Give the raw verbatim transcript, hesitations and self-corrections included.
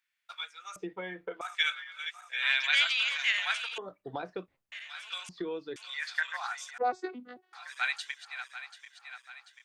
Mas mesmo assim foi, foi bacana, né? É, que mas delícia. Acho que, por mais que eu tô, por mais que eu tô ansioso aqui, acho que é a Croácia. Aparentemente, aparentemente, aparentemente.